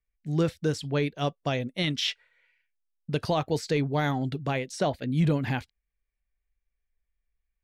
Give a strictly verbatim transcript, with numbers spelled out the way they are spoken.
lift this weight up by an inch, the clock will stay wound by itself and you don't have to.